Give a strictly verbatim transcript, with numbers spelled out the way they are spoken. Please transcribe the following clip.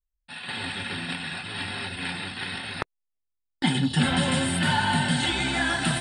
Entra.